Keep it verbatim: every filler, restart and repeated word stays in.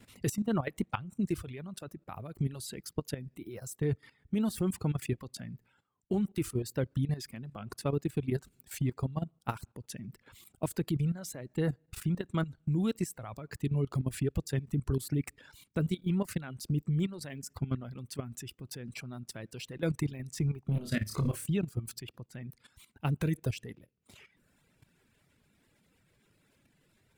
Es sind erneut die Banken, die verlieren, und zwar die BAWAG minus sechs Prozent, die Erste minus fünf Komma vier Prozent. Und die voestalpine ist keine Bank zwar, aber die verliert vier Komma acht Prozent. Auf der Gewinnerseite findet man nur die Strabag, die null Komma vier Prozent im Plus liegt, dann die Immofinanz mit minus eins Komma neunundzwanzig Prozent schon an zweiter Stelle und die Lenzing mit minus eins Komma vierundfünfzig Prozent an dritter Stelle.